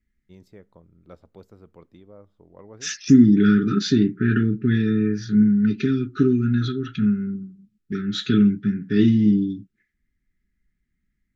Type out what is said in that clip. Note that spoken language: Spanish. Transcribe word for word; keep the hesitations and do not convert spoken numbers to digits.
con las apuestas deportivas o algo así? Sí, la verdad sí, pero pues me quedo crudo en eso porque mm, digamos que lo intenté y